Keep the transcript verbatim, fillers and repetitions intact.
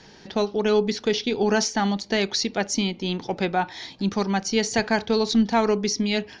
თვალყურეობის ქვეშ კი ორას სამოცდაექვსი პაციენტი იმყოფება. ინფორმაცია საქართველოს მთავრობის მიერ